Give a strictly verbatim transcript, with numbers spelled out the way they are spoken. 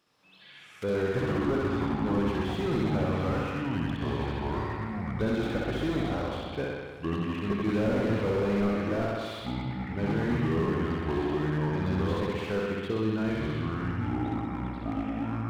They're different widths. You know, it's your ceiling tiles, right? Then just cut the ceiling tiles to fit. You can do that again by laying out your dots, measuring, and then just take a sharp utility knife